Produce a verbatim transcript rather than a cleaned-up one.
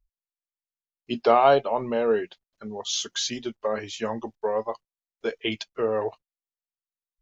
He died unmarried and was succeeded by his younger brother, the eighth Earl.